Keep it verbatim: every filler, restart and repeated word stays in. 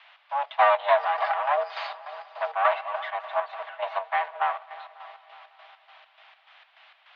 Due to Yama's rules, the boy's interest was increasing by the moment.